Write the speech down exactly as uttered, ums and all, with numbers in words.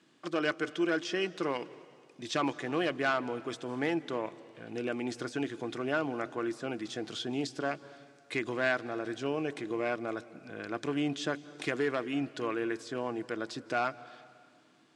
Riguardo alle aperture al centro, diciamo che noi abbiamo in questo momento eh, nelle amministrazioni che controlliamo una coalizione di centrosinistra che governa la regione, che governa la, eh, la provincia, che aveva vinto le elezioni per la città